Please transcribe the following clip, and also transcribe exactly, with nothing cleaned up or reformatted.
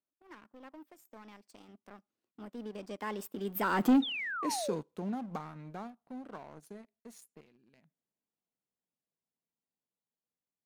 Un'aquila con festone al centro, motivi vegetali stilizzati e sotto una banda con rose e stelle.